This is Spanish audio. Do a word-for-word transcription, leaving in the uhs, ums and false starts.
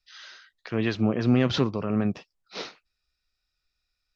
Creo que es muy, es muy absurdo realmente.